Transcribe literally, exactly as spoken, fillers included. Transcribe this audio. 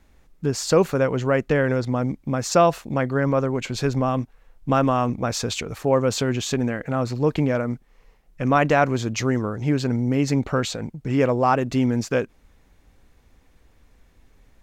this sofa that was right there. And it was my myself, my grandmother, which was his mom, my mom, my sister. The four of us are just sitting there. And I was looking at him, and my dad was a dreamer, and he was an amazing person, but he had a lot of demons that